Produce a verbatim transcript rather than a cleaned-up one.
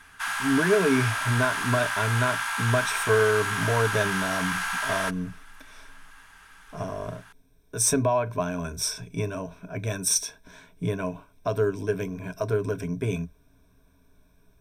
Really, not much. I'm not much for more than um, um, uh, symbolic violence, you know, against, you know, other living other living being.